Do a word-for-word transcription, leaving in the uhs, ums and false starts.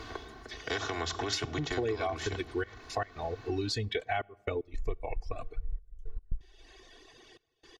Эхо Москвы, события в Беларуси. In the grand final, losing to Aberfeldy Football Club.